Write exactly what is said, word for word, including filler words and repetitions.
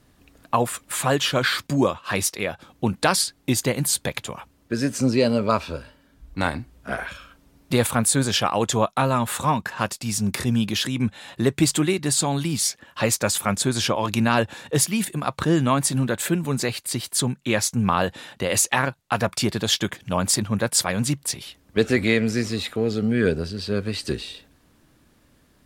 Auf falscher Spur heißt er. Und das ist der Inspektor. Besitzen Sie eine Waffe? Nein. Ach. Der französische Autor Alain Franck hat diesen Krimi geschrieben. Le Pistolet de Senlis heißt das französische Original. Es lief im April neunzehnhundertfünfundsechzig zum ersten Mal. Der S R adaptierte das Stück neunzehnhundertzweiundsiebzig. Bitte geben Sie sich große Mühe, das ist sehr wichtig.